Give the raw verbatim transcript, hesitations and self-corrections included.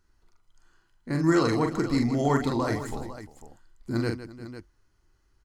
And really, what could be more delightful than a